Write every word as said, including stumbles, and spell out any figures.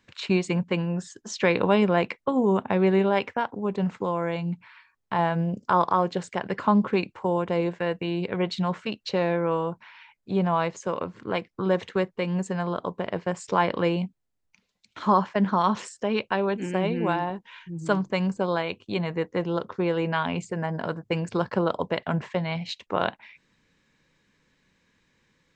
choosing things straight away, like, oh, I really like that wooden flooring. Um, I'll I'll just get the concrete poured over the original feature, or, you know, I've sort of like lived with things in a little bit of a slightly half and half state, I would say, mm-hmm. where mm-hmm. some things are like, you know, they, they look really nice, and then other things look a little bit unfinished. But